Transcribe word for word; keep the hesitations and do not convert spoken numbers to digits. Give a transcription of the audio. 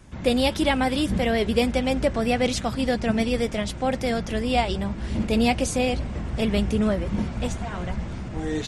Tenía que ir a Madrid, pero evidentemente podía haber escogido otro medio de transporte otro día y no. Tenía que ser el veintinueve, esta hora. Pues